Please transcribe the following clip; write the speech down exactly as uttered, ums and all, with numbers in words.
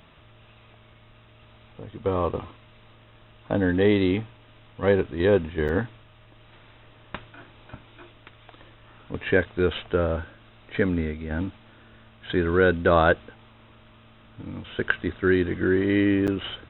like about one hundred eighty right at the edge there. We'll check this uh, chimney again. See the red dot, sixty-three degrees.